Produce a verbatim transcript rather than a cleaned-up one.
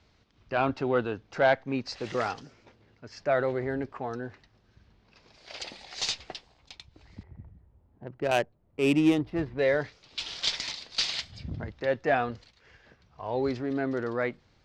down to where the track meets the ground. Let's start over here in the corner. I've got eighty inches there. Write that down. Always remember to write